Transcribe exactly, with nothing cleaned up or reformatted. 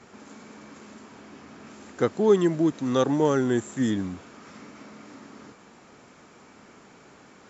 какой нибудь нормальный фильм